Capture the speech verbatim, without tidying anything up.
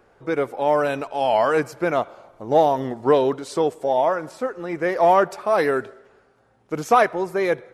A bit of R and R. It's been a long road so far, and certainly they are tired. The disciples, they had